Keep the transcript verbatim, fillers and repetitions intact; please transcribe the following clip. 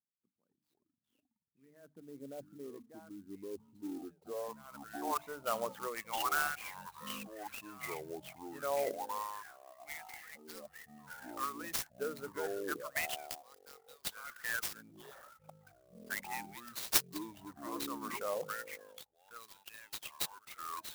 We have to make an estimated sources on what's really going on. You know, or at least there's a good information podcast and pre-game crossover show.